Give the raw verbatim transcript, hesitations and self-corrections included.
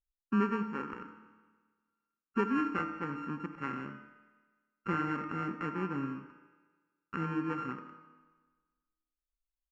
Moving forward. Given the destination to Paris, God and everyone, I need your help.